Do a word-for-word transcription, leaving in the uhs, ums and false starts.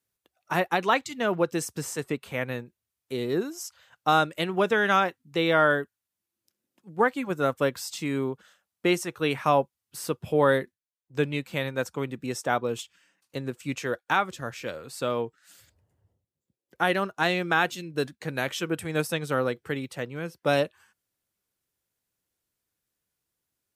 I, I'd like to know what this specific canon is, um, and whether or not they are working with Netflix to basically help support the new canon that's going to be established in the future Avatar show. So I don't, I imagine the connection between those things are like pretty tenuous, but